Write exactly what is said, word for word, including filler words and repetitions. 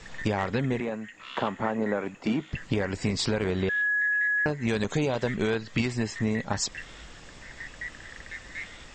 yardım berýän kampanýalary diýip ýerli sinçiler belli. Ýöneki ýadam öz biznesini açyp